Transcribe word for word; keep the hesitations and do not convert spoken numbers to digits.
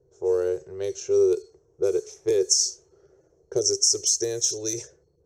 for it and make sure that, that it fits, because it's substantially